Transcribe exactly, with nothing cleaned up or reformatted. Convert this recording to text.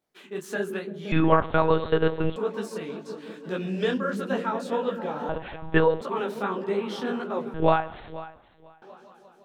It says that you are fellow citizens with the saints, the members of the household of God, built on a foundation of what?